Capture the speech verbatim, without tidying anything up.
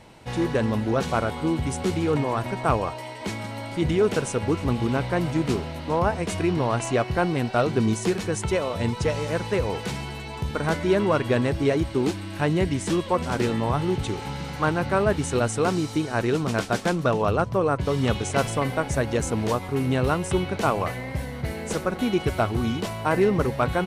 lucu dan membuat para kru di studio Noah ketawa. Video tersebut menggunakan judul, Noah Ekstrim Noah Siapkan Mental Demi Sirkus CONCERTO. Perhatian warganet yaitu, hanya di support Ariel Noah lucu. Manakala di sela-sela meeting Ariel mengatakan bahwa lato-latonya besar, sontak saja semua krunya langsung ketawa. Seperti diketahui, Ariel merupakan